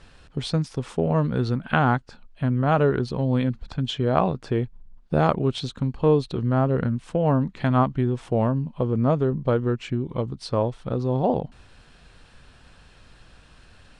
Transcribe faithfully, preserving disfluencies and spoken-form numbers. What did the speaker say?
For since the form is an act, and matter is only in potentiality, that which is composed of matter and form cannot be the form of another by virtue of itself as a whole.